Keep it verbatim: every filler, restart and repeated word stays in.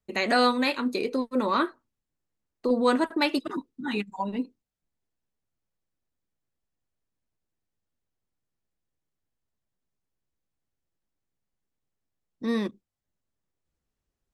tại đơn đấy, ông chỉ tôi nữa. Tôi quên hết mấy cái dấu này rồi. Ừ.